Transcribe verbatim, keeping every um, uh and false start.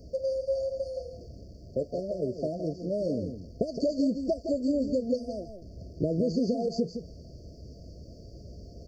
But oh, Father's name. That's because you fucking used it now. Now this is how it's